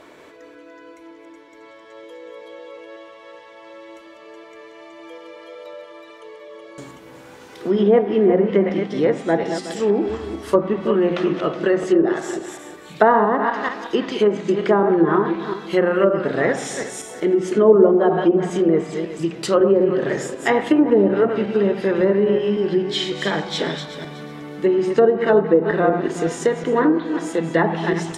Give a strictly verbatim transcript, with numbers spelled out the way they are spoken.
We have inherited it, yes, that is true for people who have been oppressing us. But it has become now Herero dress, and it's no longer being seen as Victorian dress. I think the Herero people have a very rich culture. The historical background is a set one, it's a dark history.